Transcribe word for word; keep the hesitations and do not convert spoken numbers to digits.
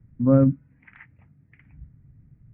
verb